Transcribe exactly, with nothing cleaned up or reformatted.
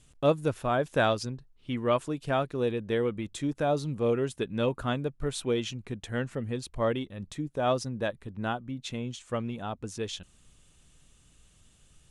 Of the five thousand, he roughly calculated there would be two thousand voters that no kind of persuasion could turn from his party and two thousand that could not be changed from the opposition.